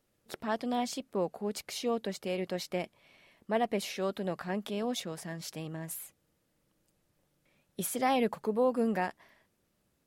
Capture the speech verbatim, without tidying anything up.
パートナーシップを構築しようとしているとして、マラペ首相との関係を称賛しています。イスラエル国防軍が